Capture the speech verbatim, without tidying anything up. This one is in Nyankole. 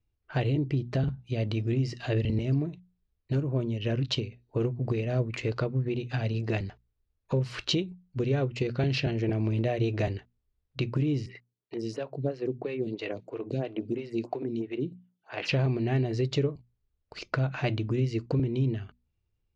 hariho empeta ya digurizi abiri n'emwe n'oruhonyerera rukye orurikugwera aha bucweka bubiri ahari igana. Obufuki buri aha bucweka nshanju na mwenda ahari igana. Digurizi niziza kuba zirikweyongyera kuruga aha digurizi ikumi n'ibiri aha shaaha munaana z'ekiro kuhika aha digurizi ikumi n'ina